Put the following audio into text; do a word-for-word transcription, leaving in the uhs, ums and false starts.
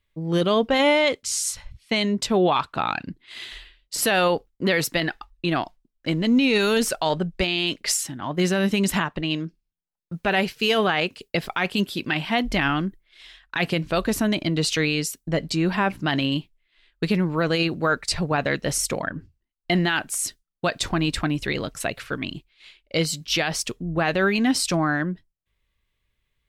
little bit thin to walk on. So there's been, you know, in the news, all the banks and all these other things happening. But I feel like if I can keep my head down, I can focus on the industries that do have money. We can really work to weather this storm. And that's what twenty twenty-three looks like for me, is just weathering a storm